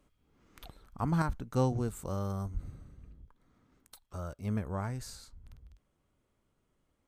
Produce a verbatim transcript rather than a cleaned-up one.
I'm gonna have to go with uh, uh, Emmett Rice.